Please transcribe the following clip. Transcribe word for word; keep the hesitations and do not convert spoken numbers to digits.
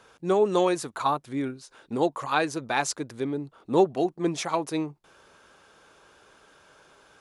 No noise of cart wheels, no cries of basket women, no boatmen shouting.